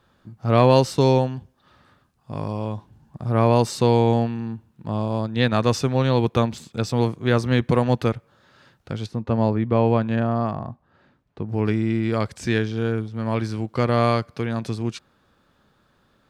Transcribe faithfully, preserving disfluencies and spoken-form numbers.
Hrával som... Uh, hrával som... Uh, nie na Dasemolne, lebo tam ja som bol viac menej promoter. Takže som tam mal vybavovania a to boli akcie, že sme mali zvukára, ktorý nám to zvučil.